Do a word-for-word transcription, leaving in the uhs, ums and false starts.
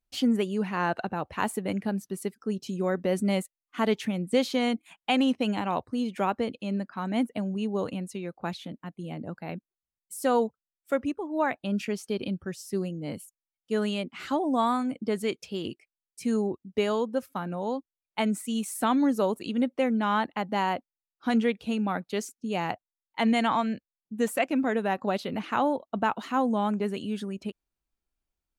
questions that you have about passive income specifically to your business, how to transition, anything at all, please drop it in the comments and we will answer your question at the end, okay? So for people who are interested in pursuing this, Gillian, how long does it take to build the funnel and see some results, even if they're not at that one hundred K mark just yet? And then on the second part of that question, how about how long does it usually take